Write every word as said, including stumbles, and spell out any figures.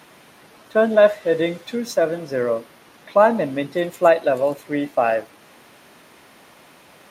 Turn left heading two seven zero, climb and maintain flight level three five.